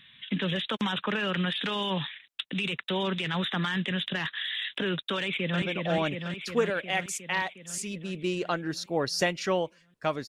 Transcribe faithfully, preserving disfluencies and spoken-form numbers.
Entonces Tomás Corredor, nuestro director, Diana Bustamante, nuestra productora, hicieron, hicieron, on hicieron, hicieron, Twitter, hicieron, X hicieron, at hicieron, C B B underscore Central, covers